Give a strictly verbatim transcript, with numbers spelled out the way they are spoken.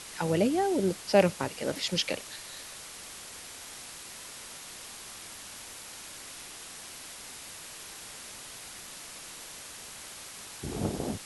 أولية ونتصرف بعد كده، مفيش مشكلة.